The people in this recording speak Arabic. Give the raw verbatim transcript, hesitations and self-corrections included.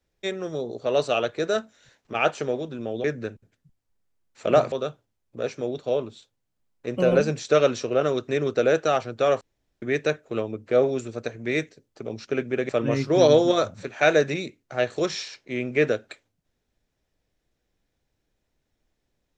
انه خلاص على كده ما عادش موجود الموضوع جدا. فلا هو ده مبقاش موجود خالص. انت مم. لازم تشتغل شغلانه واثنين وثلاثه عشان تعرف بيتك، ولو متجوز وفاتح بيت تبقى مشكله كبيره جدا. فالمشروع أكيد. هو في الحاله دي هيخش ينجدك.